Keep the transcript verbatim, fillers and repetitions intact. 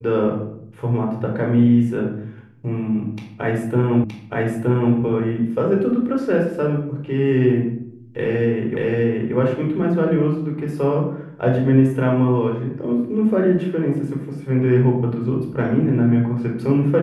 do formato da camisa, um, a estampa, a estampa e fazer todo o processo, sabe? Porque é, é, eu acho muito mais valioso do que só administrar uma loja. Então, não faria diferença se eu fosse vender roupa dos outros para mim, né? Na minha concepção, não